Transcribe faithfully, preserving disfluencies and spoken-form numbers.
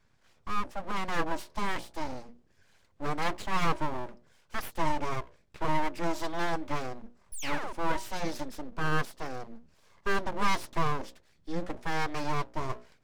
That's when I was thirsty. When I traveled, I stayed at Claridge's in London, or Four Seasons in Boston. On the West Coast, you can find me at the